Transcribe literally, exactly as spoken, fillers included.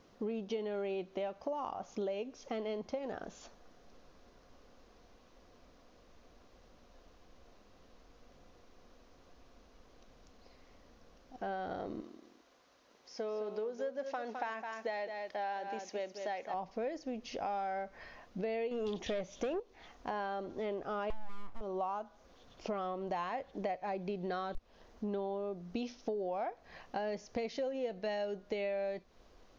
regenerate their claws, legs, and antennas. Um, so those are the fun facts that uh, this website offers, which are very interesting, um, and I learned a lot from that that I did not know before, uh, especially about their